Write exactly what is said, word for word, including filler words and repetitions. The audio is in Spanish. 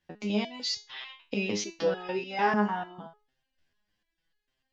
tienes, eh, si todavía